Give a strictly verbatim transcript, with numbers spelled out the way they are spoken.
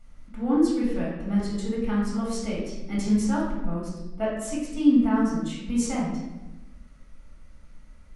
Pons referred the matter to the Council of State and himself proposed that sixteen thousand should be sent.